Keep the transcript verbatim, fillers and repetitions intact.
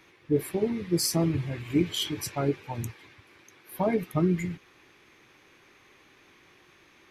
Before the sun had reached its high point, five hundred